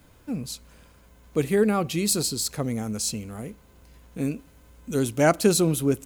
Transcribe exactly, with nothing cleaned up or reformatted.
sins. But here now Jesus is coming on the scene, right? And there's baptisms with